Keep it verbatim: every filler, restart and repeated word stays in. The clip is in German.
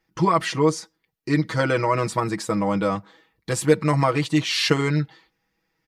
Tourabschluss in Köln, neunundzwanzigster neunter Das wird nochmal richtig schön.